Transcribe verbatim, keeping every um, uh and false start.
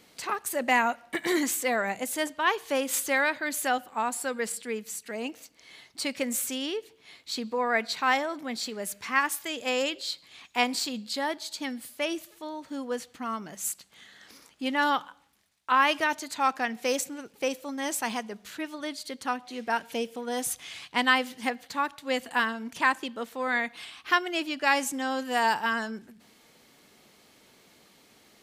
talks about Sarah. It says, by faith, Sarah herself also received strength to conceive. She bore a child when she was past the age, and she judged him faithful who was promised. You know, I got to talk on faithfulness. I had the privilege to talk to you about faithfulness. And I have talked with um, Kathy before. How many of you guys know the... Um,